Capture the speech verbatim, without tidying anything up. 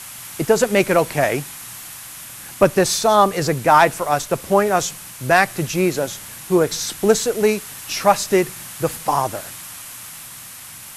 It doesn't make it okay. But this psalm is a guide for us to point us back to Jesus, who explicitly trusted the Father.